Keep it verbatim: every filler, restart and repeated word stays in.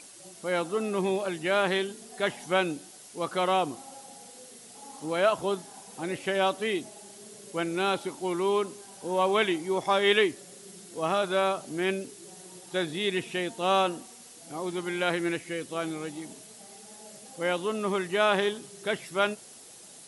فيظنه الجاهل كشفا وكرامة، ويأخذ عن الشياطين، والناس يقولون هو ولي يوحى إليه، وهذا من تزيين الشيطان. أعوذ بالله من الشيطان الرجيم. ويظنه الجاهل كشفا